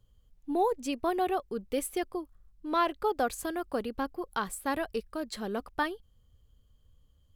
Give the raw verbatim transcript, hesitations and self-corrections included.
ମୋ ଜୀବନର ଉଦ୍ଦେଶ୍ୟକୁ ମାର୍ଗଦର୍ଶନ କରିବାକୁ ଆଶାର ଏକ ଝଲକ୍ ପାଇଁ।